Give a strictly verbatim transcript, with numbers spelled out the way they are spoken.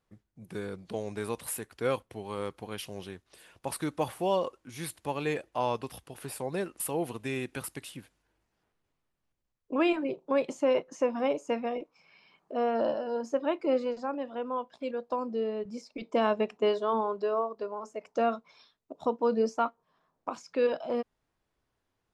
de- dans des autres secteurs pour, euh, pour échanger. Parce que parfois, juste parler à d'autres professionnels, ça ouvre des perspectives. Oui, oui, oui, c'est c'est vrai, c'est vrai. Euh, c'est vrai que j'ai jamais vraiment pris le temps de discuter avec des gens en dehors de mon secteur à propos de ça. Parce que